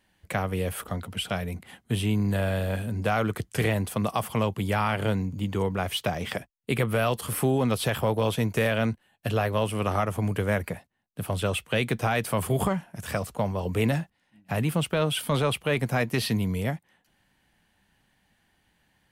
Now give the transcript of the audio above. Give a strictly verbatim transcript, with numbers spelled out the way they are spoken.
K W F kankerbestrijding. We zien uh, een duidelijke trend van de afgelopen jaren die door blijft stijgen. Ik heb wel het gevoel, en dat zeggen we ook wel eens intern, het lijkt wel alsof we er harder voor moeten werken. De vanzelfsprekendheid van vroeger, het geld kwam wel binnen. Ja, die vanzelfsprekendheid is er niet meer.